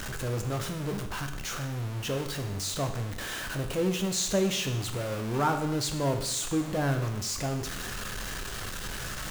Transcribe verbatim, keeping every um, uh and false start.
If there was nothing but the packed train, jolting and stopping, and occasional stations where a ravenous mob swooped down on the scant